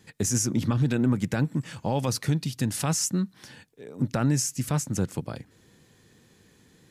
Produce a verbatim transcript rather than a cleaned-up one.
Es ist, ich mache mir dann immer Gedanken, oh, was könnte ich denn fasten? Und dann ist die Fastenzeit vorbei.